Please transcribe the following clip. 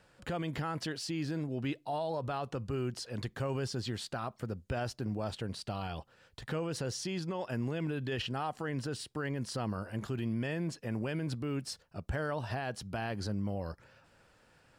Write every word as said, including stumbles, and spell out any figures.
Upcoming concert season will be all about the boots, and Tecovas is your stop for the best in Western style. Tecovas has seasonal and limited edition offerings this spring and summer, including men's and women's boots, apparel, hats, bags, and more.